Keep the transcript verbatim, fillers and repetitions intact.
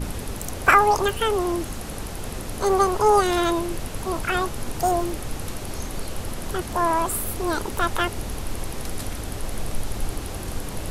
pauwi na kami. And then iyan, yung R T. Tapos, yan, itatap